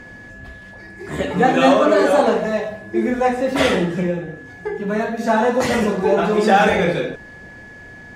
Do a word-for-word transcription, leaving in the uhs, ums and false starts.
यार मेरे को ऐसा लगता है कि रिलैक्सेशन है कि भाई आप इशारे तो कर सकते हो, इशारे कर सकते